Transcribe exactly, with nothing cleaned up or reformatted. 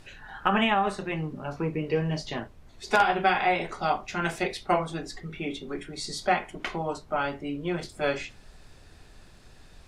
How many hours have been have we been doing this, Jen? We started about eight o'clock trying to fix problems with this computer, which we suspect were caused by the newest version.